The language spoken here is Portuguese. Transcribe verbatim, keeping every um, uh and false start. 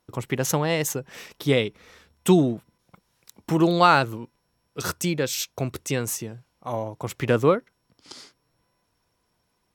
A conspiração é essa, que é, tu, por um lado, retiras competência ao conspirador,